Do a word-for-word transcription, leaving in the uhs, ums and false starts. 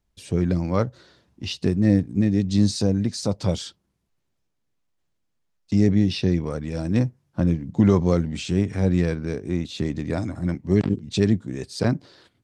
söylem var. İşte ne ne de cinsellik satar diye bir şey var yani. Hani global bir şey her yerde e, şeydir yani hani böyle içerik üretsen